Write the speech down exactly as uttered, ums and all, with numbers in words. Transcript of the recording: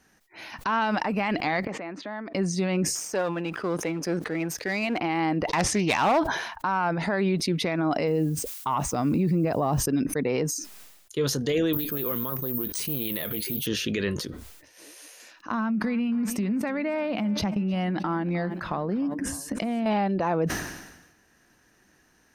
Um, again, Erica Sandstrom is doing so many cool things with green screen and S E L. Um, her YouTube channel is awesome. You can get lost in it for days. Give us a daily, weekly, or monthly routine every teacher should get into. Um, greeting students every day and checking in on your colleagues. And I would